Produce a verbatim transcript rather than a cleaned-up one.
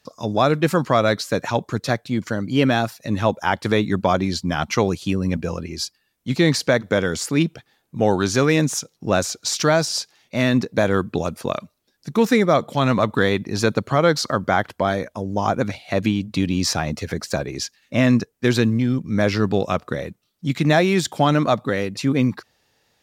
a lot of different products that help protect you from E M F and help activate your body's natural healing abilities. You can expect better sleep, more resilience, less stress, and better blood flow. The cool thing about Quantum Upgrade is that the products are backed by a lot of heavy-duty scientific studies, and there's a new measurable upgrade. You can now use Quantum Upgrade to increase